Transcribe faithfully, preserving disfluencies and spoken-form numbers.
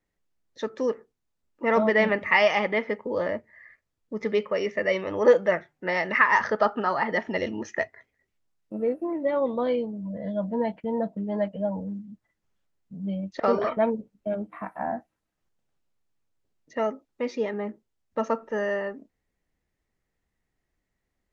شطور. يا رب اه. دايما تحققي اهدافك و... وتبقي كويسة دايما، ونقدر ن- نحقق خططنا واهدافنا للمستقبل. بإذن الله والله. ربنا يكرمنا كلنا كده، ان شاء وتكون الله. أحلامنا كده متحققة. ان شاء الله. ماشي يا امان. اتبسطت